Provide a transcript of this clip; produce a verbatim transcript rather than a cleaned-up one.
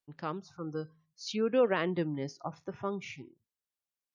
comes from the pseudo-randomness of the function.